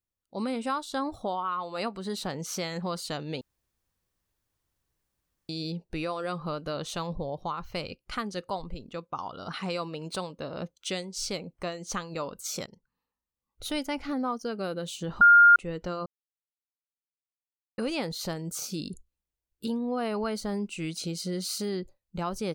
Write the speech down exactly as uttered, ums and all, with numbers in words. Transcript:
我们也需要生活啊，我们又不是神仙或神明，不用任何的生活花费，看着贡品就饱了，还有民众的捐献跟香油钱。所以在看到这个的时候，觉得有一点生气，因为卫生局其实是了解